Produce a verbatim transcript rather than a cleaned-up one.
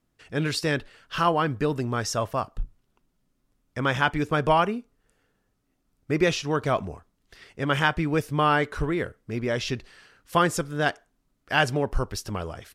and understand how I'm building myself up. Am I happy with my body? Maybe I should work out more. Am I happy with my career? Maybe I should find something that adds more purpose to my life.